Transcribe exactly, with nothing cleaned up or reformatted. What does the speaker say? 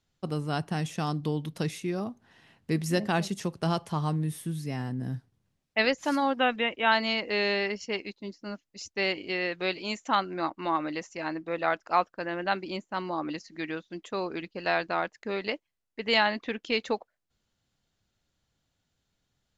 O da zaten şu an doldu taşıyor ve bize Evet. karşı çok daha tahammülsüz yani. Evet, sen orada bir, yani e, şey üçüncü sınıf işte e, böyle insan mua- muamelesi, yani böyle artık alt kademeden bir insan muamelesi görüyorsun. Çoğu ülkelerde artık öyle. Bir de yani Türkiye çok